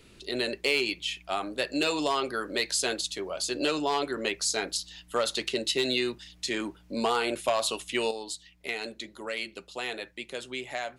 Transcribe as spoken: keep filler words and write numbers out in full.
in an age um, that no longer makes sense to us. It no longer makes sense for us to continue to mine fossil fuels and degrade the planet because we have